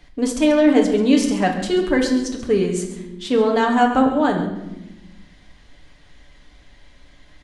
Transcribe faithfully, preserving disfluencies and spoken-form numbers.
Miss Taylor has been used to have two persons to please. She will now have but one.